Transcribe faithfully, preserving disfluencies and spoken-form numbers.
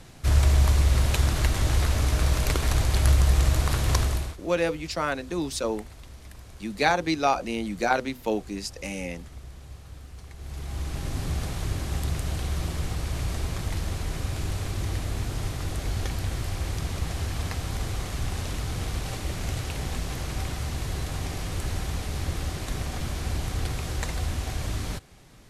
Whatever you're trying to do, so you got to be locked in, you got to be focused, and